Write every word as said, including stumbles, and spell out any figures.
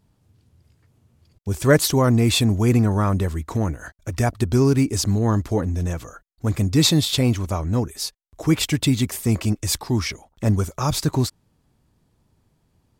With threats to our nation waiting around every corner, adaptability is more important than ever. When conditions change without notice, quick strategic thinking is crucial. And with obstacles